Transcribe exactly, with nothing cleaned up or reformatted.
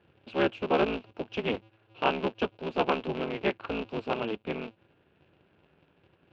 서해 출발한 북측이 한국 측 부사관 두 명에게 큰 부상을 입힌